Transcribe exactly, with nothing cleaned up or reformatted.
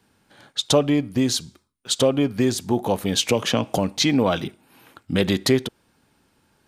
Study this, study this book of instruction continually. Meditate